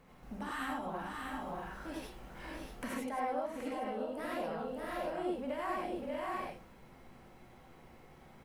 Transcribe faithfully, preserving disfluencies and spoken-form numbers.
บ้าเหรอบ้าเหรอตัดสินใจว่าสิ่งแบบนี้ง่ายเหรอง่ายไม่ได้ไม่ได้